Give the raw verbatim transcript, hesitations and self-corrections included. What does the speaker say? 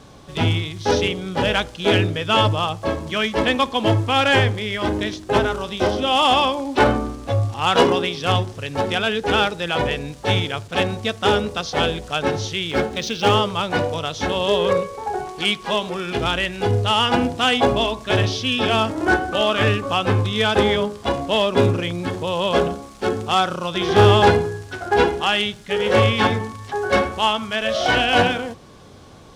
Y sin ver a quién me daba, y hoy tengo como premio que estar arrodillado, arrodillado frente al altar de la mentira, frente a tantas alcancías que se llaman corazón, y comulgar en tanta hipocresía por el pan diario, por un rincón. Arrodillado hay que vivir pa' merecer